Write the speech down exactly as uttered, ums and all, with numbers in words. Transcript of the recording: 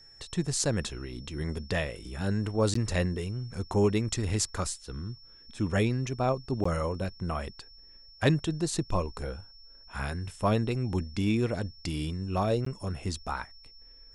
to the cemetery during the day and was intending, according to his custom, to range about the world at night, entered the sepulchre, and finding Buddir ad-Deen lying on his back,